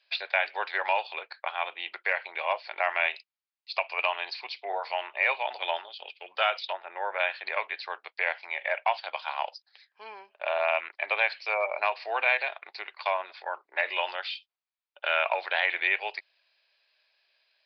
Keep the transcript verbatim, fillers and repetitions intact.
tijd wordt weer mogelijk. We halen die beperking eraf en daarmee stappen we dan in het voetspoor van heel veel andere landen, zoals bijvoorbeeld Duitsland en Noorwegen, die ook dit soort beperkingen eraf hebben gehaald. Hmm. Um, en dat heeft uh, een hoop voordelen, natuurlijk gewoon voor Nederlanders uh, over de hele wereld.